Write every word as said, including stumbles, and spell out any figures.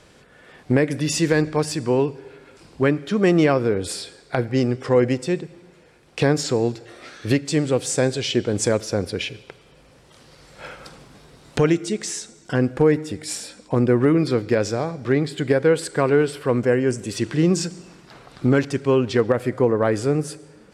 makes this event possible when too many others have been prohibited, cancelled, victims of censorship and self-censorship. Politics and Poetics on the Ruins of Gaza brings together scholars from various disciplines, multiple geographical horizons,